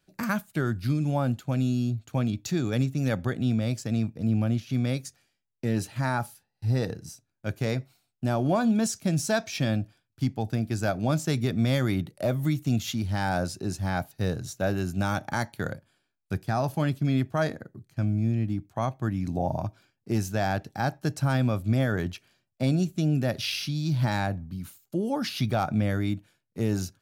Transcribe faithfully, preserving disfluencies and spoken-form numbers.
after June first, twenty twenty-two, anything that Britney makes, any, any money she makes is half his, okay? Now, one misconception people think is that once they get married, everything she has is half his. That is not accurate. The California Community, Pri- Community Property Law is that at the time of marriage, anything that she had before she got married is